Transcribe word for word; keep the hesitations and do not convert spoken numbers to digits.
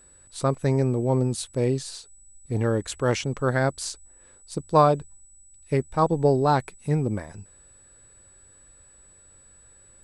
Something in the woman's face, in her expression perhaps, supplied a palpable lack in the man.